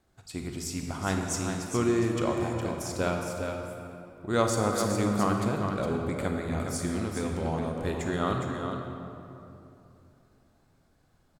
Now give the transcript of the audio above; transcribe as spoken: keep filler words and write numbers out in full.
So you get to see behind the scenes footage, all that good stuff. We also have some new content that will be coming out soon, available on our Patreon.